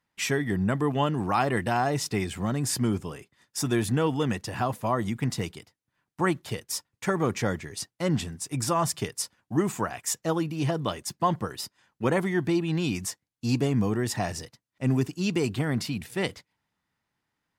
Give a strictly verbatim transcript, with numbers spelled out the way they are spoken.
sure your number one ride or die stays running smoothly, so there's no limit to how far you can take it. Brake kits, turbochargers, engines, exhaust kits, roof racks, L E D headlights, bumpers, whatever your baby needs, eBay Motors has it. And with eBay Guaranteed Fit,